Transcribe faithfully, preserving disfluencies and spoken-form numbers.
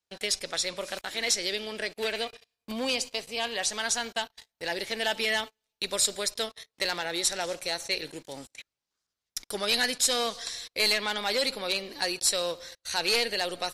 que paseen por Cartagena y se lleven un recuerdo muy especial de la Semana Santa, de la Virgen de la Piedad y, por supuesto, de la maravillosa labor que hace el Grupo once. Como bien ha dicho el hermano mayor y como bien ha dicho Javier de la agrupación